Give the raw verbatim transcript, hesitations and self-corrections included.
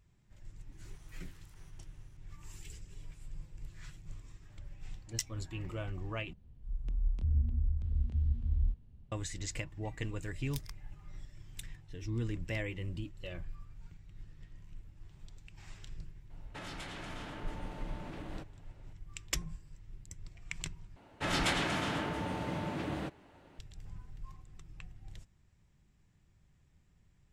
This one's been ground right. Obviously just kept walking with her heel, so it's really buried in deep there.